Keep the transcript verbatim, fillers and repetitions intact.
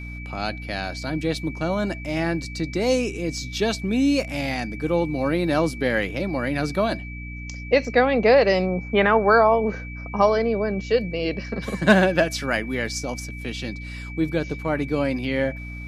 Podcast. I'm Jason McClellan, and today it's just me and the good old Maureen Ellsbury. Hey, Maureen, how's it going? It's going good, and, you know, we're all all anyone should need. That's right. We are self-sufficient. We've got the party going here.